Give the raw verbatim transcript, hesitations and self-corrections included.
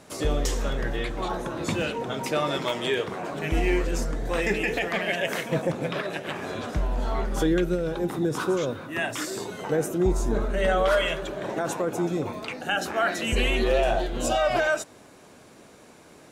Stealing your thunder, dude. You should. I'm telling him I'm you. Can you just play me for a minute? So you're the infamous Twirl. Yes. Nice to meet you. Hey, how are you? Hashbar T V. Hashbar T V? Yeah. What's up, Hash?